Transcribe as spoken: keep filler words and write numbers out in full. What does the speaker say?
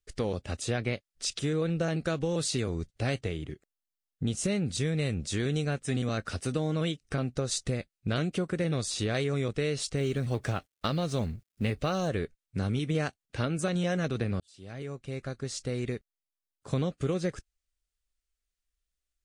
トを立ち上げ、地球温暖化防止を訴えている。にせんじゅうねんじゅうにがつには活動の一環として、南極での試合を予定しているほか、アマゾン、ネパール、ナミビア、タンザニアなどでの試合を計画している。このプロジェクト